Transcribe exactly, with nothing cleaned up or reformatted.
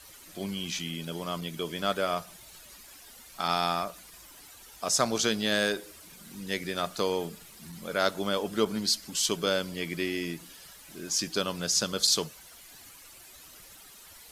poníží, nebo nám někdo vynadá. A, a samozřejmě někdy na to reagujeme obdobným způsobem, někdy si to jenom neseme v sobě.